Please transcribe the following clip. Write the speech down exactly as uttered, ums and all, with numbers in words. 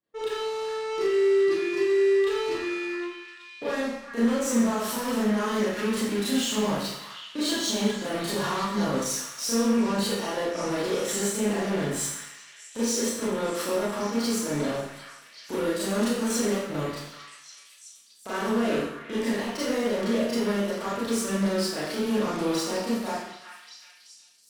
The notes above five and nine appear to be too short. We should change them to half notes, so we want to edit already existing elements. This is the work for the properties window. We'll return to the select node. By the way, you can activate and deactivate the properties windows by clicking on the respective button.